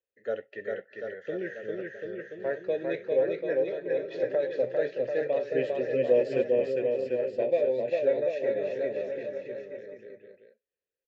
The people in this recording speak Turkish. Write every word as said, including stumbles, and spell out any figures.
Garip geliyor. Garip geliyor. Fınır fınır fınır fınır. Faykalı kronik kronik işte fayka fayka fayka bahsediyor. Bahsediyor. Bahsediyor. Bahsediyor. Sabah o işler nasıl geliyor?